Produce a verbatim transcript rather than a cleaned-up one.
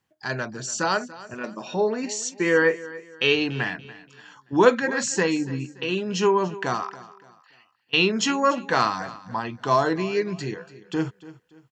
and of the Son, and of the Holy Spirit. Amen. We're going to say the angel of God. Angel of God, my guardian dear, to